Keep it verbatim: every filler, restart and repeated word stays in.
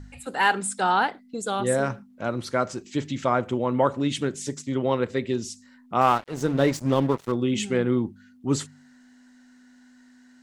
It's with Adam Scott, who's awesome. Yeah, Adam Scott's at fifty-five to one. Mark Leishman at sixty to one, I think is uh, is a nice number for Leishman, mm-hmm. who was